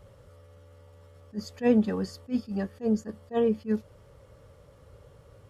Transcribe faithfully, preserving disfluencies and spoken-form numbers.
The stranger was speaking of things that very few